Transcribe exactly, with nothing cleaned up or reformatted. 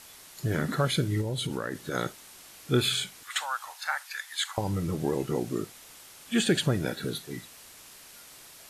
Yeah, Carson, you also write that this rhetorical tactic is common the world over. Just explain that to us, please.